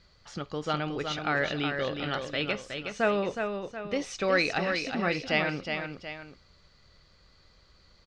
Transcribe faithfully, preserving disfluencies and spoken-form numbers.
snuggles on him, which, which are illegal, illegal in Las Vegas. In Las Vegas. So, so, so this story, this story I have to write it down. down, down